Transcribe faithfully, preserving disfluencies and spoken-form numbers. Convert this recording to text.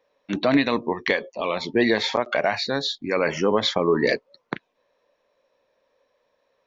Antoni del porquet, a les velles fa carasses i a les joves fa l'ullet.